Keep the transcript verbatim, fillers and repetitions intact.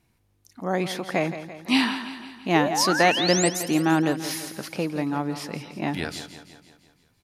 Right, okay. Yeah, yeah. So that limits the amount of, of cabling, obviously. Yeah. Yes.